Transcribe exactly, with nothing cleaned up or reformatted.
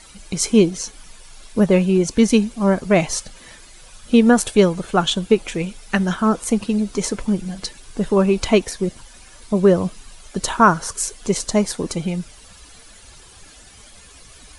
is his, whether he is busy or at rest. He must feel the flush of victory and the heart-sinking of disappointment before he takes with a will the tasks distasteful to him.